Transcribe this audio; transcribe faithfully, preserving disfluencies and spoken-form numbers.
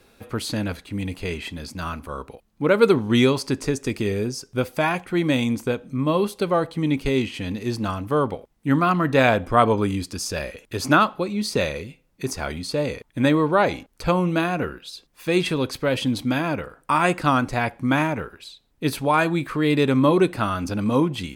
percent of communication is nonverbal. Whatever the real statistic is, the fact remains that most of our communication is nonverbal. Your mom or dad probably used to say, "It's not what you say, it's how you say it." And they were right. Tone matters. Facial expressions matter. Eye contact matters. It's why we created emoticons and emojis.